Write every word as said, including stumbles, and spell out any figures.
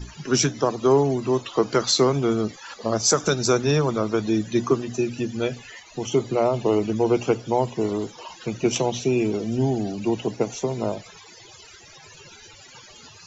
Brigitte Bardot ou d'autres personnes. À certaines années, on avait des, des comités qui venaient pour se plaindre des mauvais traitements que on était censés, nous ou d'autres personnes, à